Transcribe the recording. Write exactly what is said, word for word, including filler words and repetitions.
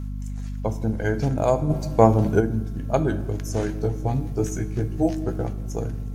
Auf dem Elternabend waren irgendwie alle überzeugt davon, dass ihr Kind hochbegabt sei.